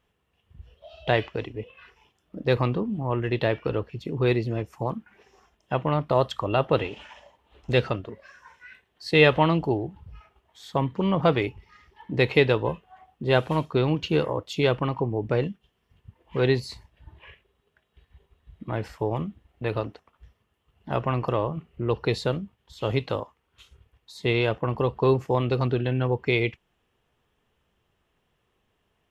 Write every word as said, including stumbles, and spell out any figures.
type करेंगे देखो मुझे ऑलरेडी टाइप कर रखी व्हेयर इज माय फोन आपण टच कला परे देखंतु से आपण को संपूर्ण भावे देखैदेव जे आपण केउठी अछि आपण को mobile where is my phone देखंतु आपणकर लोकेशन सहित से आपणकर को फोन देखंतु लेनोवो के एट